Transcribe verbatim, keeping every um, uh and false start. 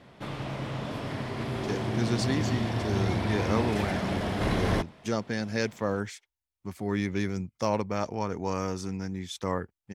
Because it's easy to get overwhelmed, to jump in head first before you've even thought about what it was, and then you start